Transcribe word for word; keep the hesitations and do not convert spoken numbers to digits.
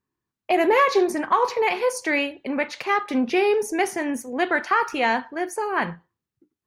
It imagines an alternate history in which Captain James Misson's Libertatia lives on.